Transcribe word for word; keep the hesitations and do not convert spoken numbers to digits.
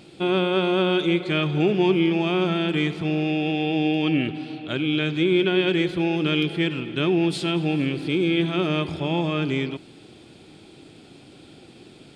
أولئك هم الوارثون الذين يرثون الفردوس هم فيها خالدون.